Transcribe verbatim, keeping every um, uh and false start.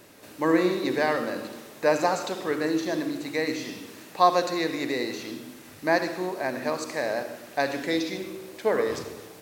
marine environment, disaster prevention and mitigation, poverty alleviation, medical and healthcare, education, tourism,